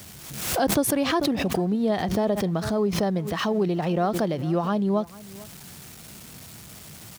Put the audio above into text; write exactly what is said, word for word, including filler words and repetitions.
التصريحات الحكومية أثارت المخاوف من تحول العراق الذي يعاني وقت